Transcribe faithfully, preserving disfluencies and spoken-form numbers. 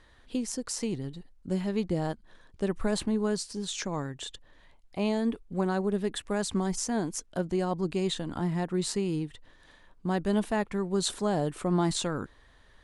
He succeeded. The heavy debt that oppressed me was discharged, and when I would have expressed my sense of the obligation I had received, my benefactor was fled from my sight.